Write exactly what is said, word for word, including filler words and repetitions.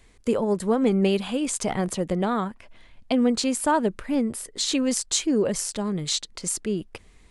The old woman made haste to answer the knock, and when she saw the prince, she was too astonished to speak.